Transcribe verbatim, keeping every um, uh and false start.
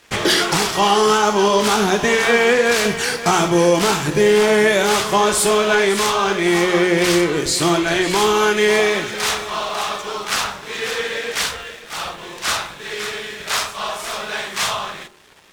أخا أبو مهدي أبو مهدي أخا سليماني سليماني